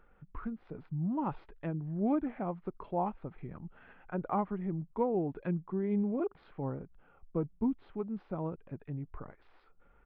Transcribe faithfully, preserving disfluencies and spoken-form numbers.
The princess must and would have the cloth of him, and offered him gold and green woods for it, but Boots wouldn't sell it at any price.